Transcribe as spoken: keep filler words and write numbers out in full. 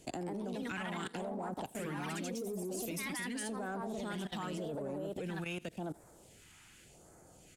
And, and you know, I don't want, I don't want that for you. I want you to use face business in a positive way, in a way that kind of